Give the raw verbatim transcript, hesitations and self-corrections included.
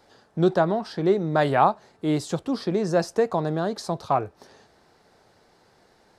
notamment chez les Mayas et surtout chez les Aztèques en Amérique centrale.